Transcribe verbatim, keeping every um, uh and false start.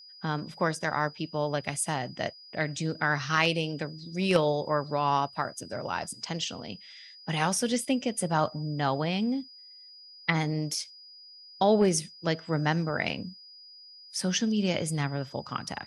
Um, of course, there are people, like I said, that are do are hiding the real or raw parts of their lives intentionally. But I also just think it's about knowing and always like remembering social media is never the full context.